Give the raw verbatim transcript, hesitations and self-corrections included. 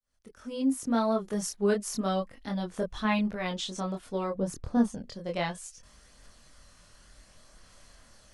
The clean smell of this wood smoke and of the pine branches on the floor was pleasant to the guest.